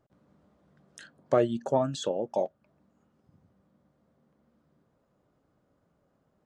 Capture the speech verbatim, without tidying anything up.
閉關鎖國